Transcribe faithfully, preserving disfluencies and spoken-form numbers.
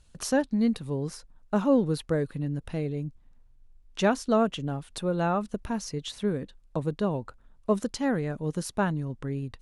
At certain intervals, a hole was broken in the paling, just large enough to allow of the passage through it of a dog, of the terrier or the spaniel breed.